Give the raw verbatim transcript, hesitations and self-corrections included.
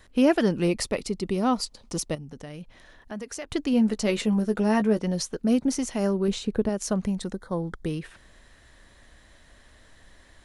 He evidently expected to be asked to spend the day, and accepted the invitation with a glad readiness that made Missus Hale wish he could add something to the cold beef.